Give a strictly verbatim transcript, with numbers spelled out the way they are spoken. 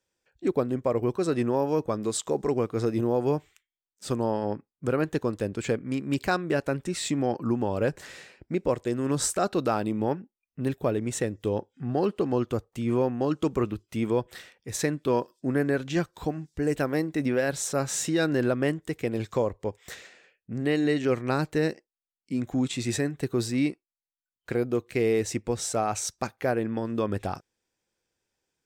Io quando imparo qualcosa di nuovo, quando scopro qualcosa di nuovo, sono veramente contento, cioè mi, mi cambia tantissimo l'umore, mi porta in uno stato d'animo nel quale mi sento molto molto attivo, molto produttivo e sento un'energia completamente diversa sia nella mente che nel corpo. Nelle giornate in cui ci si sente così, credo che si possa spaccare il mondo a metà.